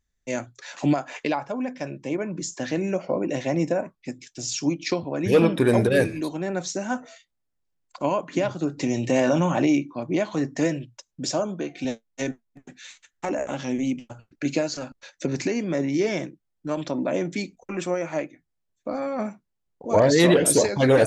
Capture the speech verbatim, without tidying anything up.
يا هم العتاوله كان تقريبا بيستغلوا حوار الاغاني ده ك- كتسويت شهره غير ليهم، او الترندات. الاغنيه نفسها. اه بياخدوا الترندات، انا عليك، هو بياخد الترند بسواء بكلاب، حلقه غريبه، بكذا. فبتلاقي مليان، لو مطلعين فيه كل شويه حاجه. ف هو وهي دي الصراحه أسوأ السيئة حاجة،